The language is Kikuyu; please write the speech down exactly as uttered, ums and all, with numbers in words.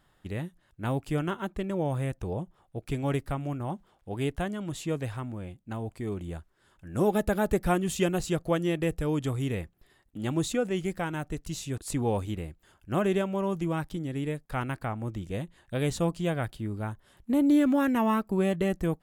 na ukiona ati ni wohetwo uking'orika muno ugita nyamu ciothe hamwe na ukiuria no gatagate kanyu ciana ciakwa nyendete unjohire nyamu ciothe igikana ati ticio ciwohire no riria muruthi wakinyirire kana ka muthige gagicokia gakiuga ni nie mwana waku wendete